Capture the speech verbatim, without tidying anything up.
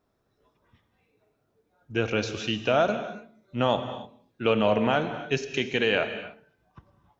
¿De resucitar? No, lo normal es que crea.